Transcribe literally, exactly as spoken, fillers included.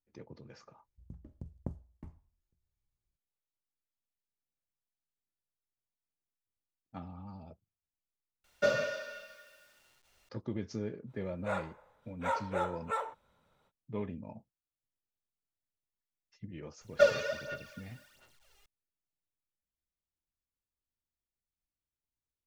っていうことですか。ああ、特別ではない、もう日常通りの日々を過ごしているということですね。